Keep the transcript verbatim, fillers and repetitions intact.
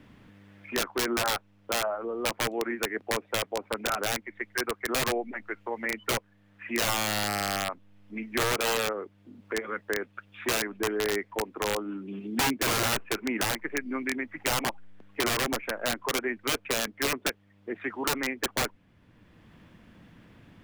sia quella la, la favorita che possa, possa andare, anche se credo che la Roma in questo momento sia migliore per, per sia delle contro l'Inter e il Milan, anche se non dimentichiamo che la Roma è ancora dentro la Champions e sicuramente qualche